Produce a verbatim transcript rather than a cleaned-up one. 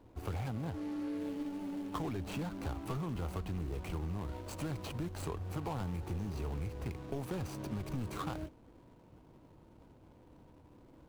för henne. Collegejacka för hundrafyrtionio kronor. Stretchbyxor för bara nittionio nittio. Och väst med knytskärp.